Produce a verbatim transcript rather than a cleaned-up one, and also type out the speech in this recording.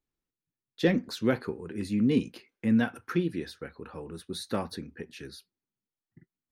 Cenk's record is unique in that the previous record holders were starting pitchers.